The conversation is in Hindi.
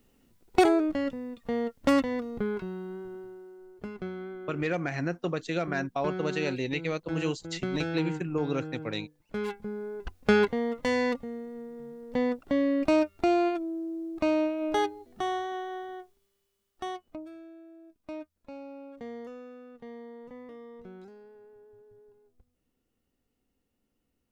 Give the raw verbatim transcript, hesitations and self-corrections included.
पर मेरा मेहनत तो बचेगा, मैन पावर तो बचेगा, लेने के बाद तो मुझे उसे छीनने के लिए भी फिर लोग रखने पड़ेंगे।